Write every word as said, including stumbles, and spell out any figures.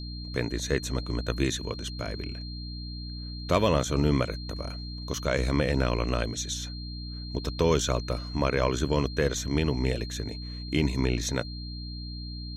Pentin seitsemänkymmentäviisivuotispäiville. Tavallaan se on ymmärrettävää, koska eihän me enää olla naimisissa. Mutta toisaalta Maria olisi voinut tehdä sen minun mielikseni inhimillisenä